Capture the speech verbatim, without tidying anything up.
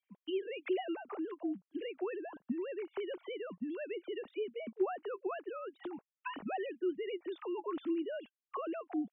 y reclama con Locu. Recuerda nueve cero cero nueve cero siete cuatro cuatro ocho. Haz valer tus derechos como consumidor con Locu.